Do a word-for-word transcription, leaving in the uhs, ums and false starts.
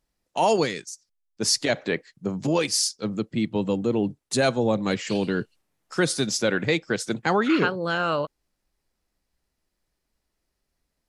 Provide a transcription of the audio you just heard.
always the skeptic, the voice of the people, the little devil on my shoulder, Kristen Studdard. Hey, Kristen, how are you? Hello.